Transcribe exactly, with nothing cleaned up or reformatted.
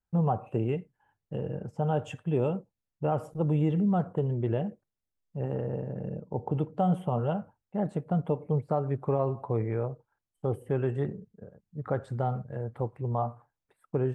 maddeyi e, sana açıklıyor ve aslında bu yirmi maddenin bile e, okuduktan sonra gerçekten toplumsal bir kural koyuyor. Sosyolojik açıdan e, topluma, psikolojik